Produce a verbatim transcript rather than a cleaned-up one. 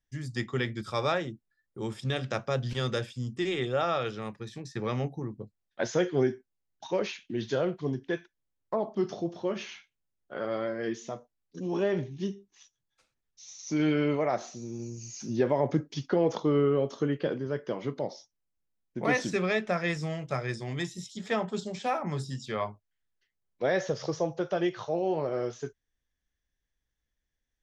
juste des collègues de travail. Et au final, t'as pas de lien d'affinité. Et là, j'ai l'impression que c'est vraiment cool, quoi. Ah, c'est vrai qu'on est proche, mais je dirais même qu'on est peut-être un peu trop proche. Euh, et ça pourrait vite se, voilà, se- y avoir un peu de piquant entre, entre les, ca- les acteurs, je pense. C'est Ouais, c'est possible. vrai, t'as raison, t'as raison. Mais c'est ce qui fait un peu son charme aussi, tu vois. Ouais, ça se ressent peut-être à l'écran, euh, cette